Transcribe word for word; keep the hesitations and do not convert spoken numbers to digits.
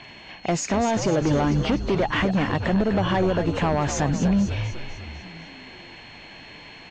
Eskalasi lebih lanjut tidak hanya akan berbahaya bagi kawasan ini,